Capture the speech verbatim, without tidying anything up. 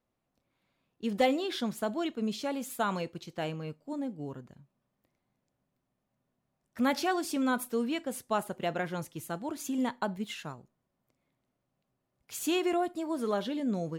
И в дальнейшем в соборе помещались самые почитаемые иконы города. К началу семнадцатого века Спасо-Преображенский собор сильно обветшал. К северу от него заложили новый